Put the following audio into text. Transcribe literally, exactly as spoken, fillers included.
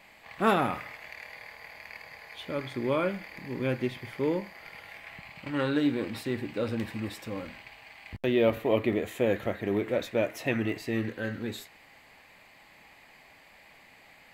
Ah! Chugs away, but we had this before. I'm going to leave it and see if it does anything this time. So yeah, I thought I'd give it a fair crack of the whip. That's about ten minutes in and we're